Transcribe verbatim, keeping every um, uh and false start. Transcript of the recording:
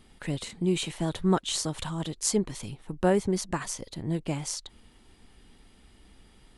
Secret knew she felt much soft-hearted sympathy for both Miss Bassett and her guest.